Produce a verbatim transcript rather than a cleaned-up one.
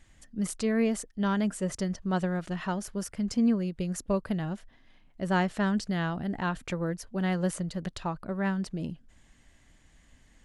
mysterious, non-existent mother of the house was continually being spoken of, as I found now and afterwards when I listened to the talk around me.